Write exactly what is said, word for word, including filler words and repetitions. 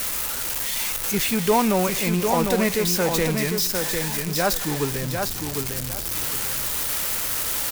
If you don't know if any alternative search engines, search engines, just Google them. Just Google them.